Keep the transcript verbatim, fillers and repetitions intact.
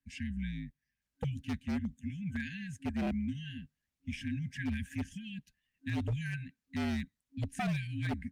עכשיו לטורקיה כאילו כלום, ואז כדי למנוע הישנות של הפיכות, ארדואן הוצא להורג